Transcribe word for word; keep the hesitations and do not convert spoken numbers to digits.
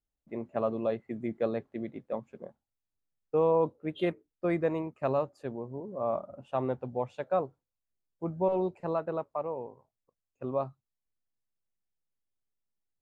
দিন খেলাধুলায় ফিজিক্যাল অ্যাক্টিভিটিতে অংশ নেয়। তো ক্রিকেট তো ইদানিং খেলা হচ্ছে বহু, আহ সামনে তো বর্ষাকাল, ফুটবল খেলা টেলা পারো? খেলবা?